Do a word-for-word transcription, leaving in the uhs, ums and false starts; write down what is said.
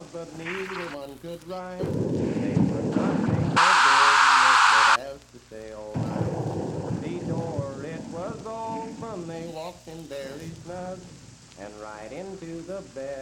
but neither one could write. They were nothing but business that has to stay all night. The door, it was open, they walked in very snug, and right into the bed.